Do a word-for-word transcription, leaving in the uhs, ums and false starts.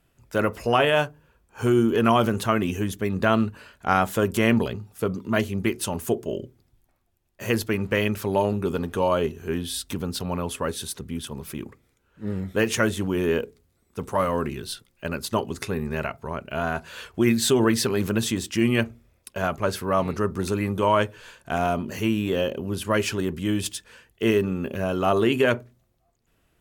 that a player who, in Ivan Toney, who's been done uh, for gambling, for making bets on football, has been banned for longer than a guy who's given someone else racist abuse on the field. Mm. That shows you where the priority is, and it's not with cleaning that up, right? Uh, we saw recently Vinicius Junior, uh, plays for Real Madrid, Brazilian guy. Um, he uh, was racially abused in uh, La Liga.